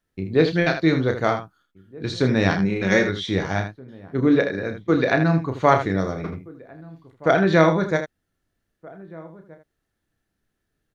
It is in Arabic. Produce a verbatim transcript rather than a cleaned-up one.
ليش ما يعطيهم زكاة للسنة يعني غير الشيعة؟ يقول ل تقول لأنهم كفار في نظري، فأنا جاوبته